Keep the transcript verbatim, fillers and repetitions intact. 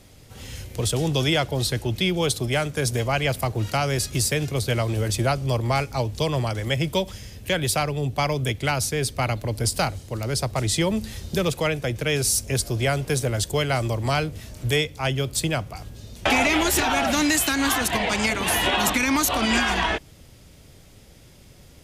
Por segundo día consecutivo, estudiantes de varias facultades y centros de la Universidad Normal Autónoma de México realizaron un paro de clases para protestar por la desaparición de los cuarenta y tres estudiantes de la Escuela Normal de Ayotzinapa. Queremos saber dónde están nuestros compañeros, los queremos conmigo.